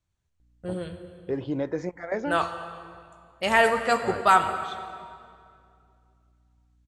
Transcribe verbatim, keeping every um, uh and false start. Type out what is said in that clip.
Ujú. ¿El jinete sin cabeza? No, es algo que Ay, ocupamos.